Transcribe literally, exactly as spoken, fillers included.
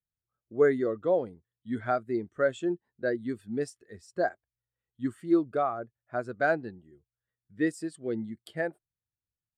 where you're going, you have the impression that you've missed a step. You feel God has abandoned you. This is when you can't